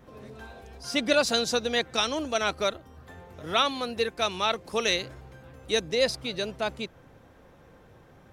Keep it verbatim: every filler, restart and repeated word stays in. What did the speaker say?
शीघ्र संसद में कानून बनाकर राम मंदिर का मार्ग खोले, यह देश की जनता की